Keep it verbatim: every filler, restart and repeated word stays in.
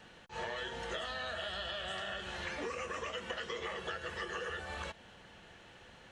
I'm back!